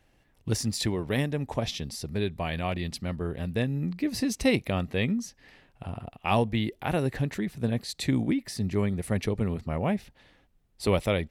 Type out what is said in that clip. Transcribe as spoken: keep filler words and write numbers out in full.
listens to a random question submitted by an audience member, and then gives his take on things. Uh, I'll be out of the country for the next two weeks enjoying the French Open with my wife, so I thought I'd